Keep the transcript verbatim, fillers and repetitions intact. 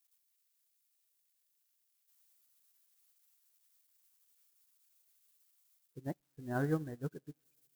The next scenario may look a bit